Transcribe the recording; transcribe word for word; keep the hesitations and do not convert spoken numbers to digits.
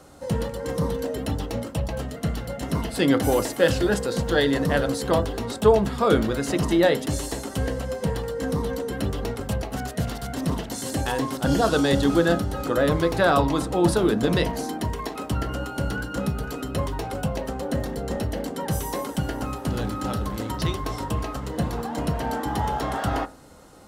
Singapore specialist Australian Adam Scott stormed home with a sixty-eight. And another major winner, Graham McDowell, was also in the mix.